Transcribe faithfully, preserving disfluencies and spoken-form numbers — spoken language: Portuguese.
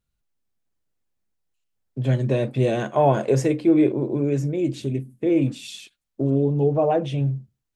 Johnny Depp é. Ó, eu sei que o, o, o Will Smith, ele fez o novo Aladdin.